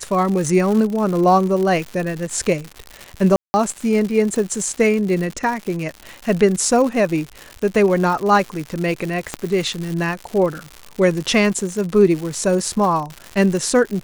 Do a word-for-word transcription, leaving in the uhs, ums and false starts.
farm was the only one along the lake that had escaped, and the loss the Indians had sustained in attacking it had been so heavy that they were not likely to make an expedition in that quarter, where the chances of booty were so small, and the certain